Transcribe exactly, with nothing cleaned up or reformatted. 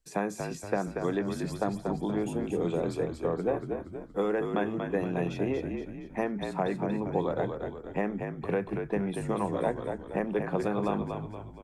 Sen sistem, böyle bir sistem kurguluyorsun ki özel sektörde öğretmenlik denilen şeyi hem saygınlık olarak hem pratikte misyon olarak hem de kazanılan